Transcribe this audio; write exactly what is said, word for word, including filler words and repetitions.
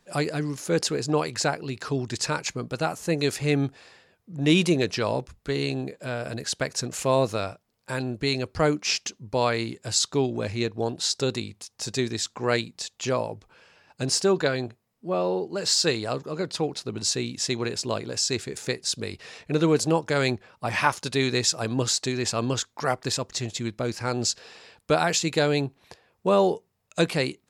I, I refer to it as not exactly cool detachment, but that thing of him needing a job, being uh, an expectant father, and being approached by a school where he had once studied to do this great job, and still going, well, let's see, I'll, I'll go talk to them and see see what it's like. Let's see if it fits me. In other words, not going, I have to do this, I must do this, I must grab this opportunity with both hands, but actually going, well, okay,